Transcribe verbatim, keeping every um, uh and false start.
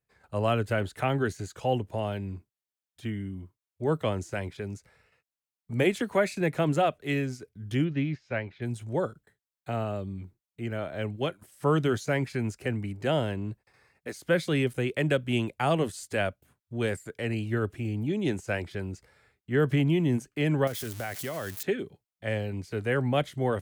a lot of times Congress is called upon to work on sanctions. Major question that comes up is, do these sanctions work? Um, you know, and what further sanctions can be done, especially if they end up being out of step with any European Union sanctions. European Union's in Russia's backyard too. And so they're much more